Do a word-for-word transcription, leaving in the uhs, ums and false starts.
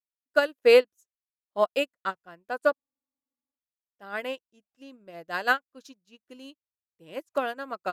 Michael Phelps हो एक आकांताचो. ताणें इतलीं मेदालां कशीं जिखलीं तेंच कळना म्हाका.